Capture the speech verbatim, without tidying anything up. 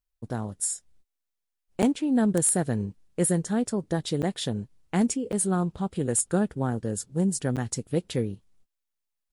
doubts. Entry number seven is entitled Dutch Election, Anti-Islam Populist Geert Wilders Wins Dramatic Victory.